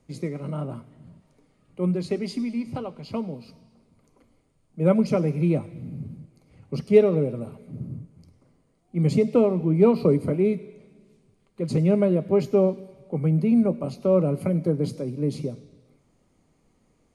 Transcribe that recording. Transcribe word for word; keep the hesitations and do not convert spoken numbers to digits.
de Granada, donde se visibiliza lo que somos. Me da mucha alegría. Os quiero de verdad. Y me siento orgulloso y feliz que el Señor me haya puesto como indigno pastor al frente de esta iglesia.